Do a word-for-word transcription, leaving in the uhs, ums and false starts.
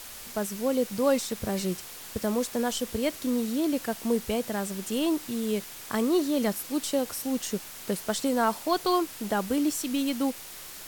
позволит дольше прожить, потому что наши предки не ели, как мы, пять раз в день, и они ели от случая к случаю, то есть пошли на охоту, добыли себе еду,